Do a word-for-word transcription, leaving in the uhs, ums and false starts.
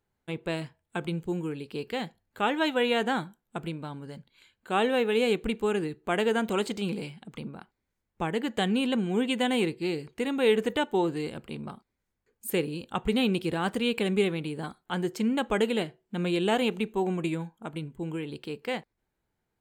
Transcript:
இப்போ அப்படின்னு பூங்குழலி கேட்க, கால்வாய் வழியாதான் அப்படின்பா அமுதன். கால்வாய் வழியாக எப்படி போகிறது? படகை தான் தொலைச்சிட்டிங்களே அப்படின்பா. படகு தண்ணியில் மூழ்கி தானே இருக்குது, திரும்ப எடுத்துட்டா போகுது அப்படின்பா. சரி, அப்படின்னா இன்னைக்கு ராத்திரியே கிளம்பிட வேண்டியதான். அந்த சின்ன படகுல நம்ம எல்லாரும் எப்படி போக முடியும் அப்படின்னு பூங்குழலி கேட்க,